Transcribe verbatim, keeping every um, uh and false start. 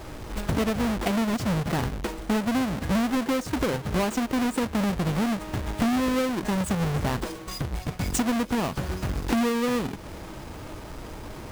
여러분 안녕하십니까? 여기는 미국의 수도 워싱턴에서 보내드리는 비오에이 방송입니다. 지금부터 비오에이